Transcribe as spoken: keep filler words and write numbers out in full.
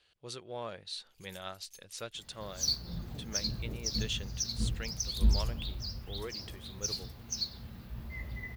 Was it wise, men asked, at such a time, to make any addition to the strength of a monarchy already too formidable?